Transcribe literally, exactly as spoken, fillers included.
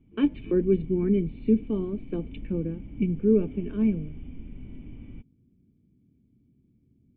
Oxford was born in Sioux Falls, South Dakota, and grew up in Iowa.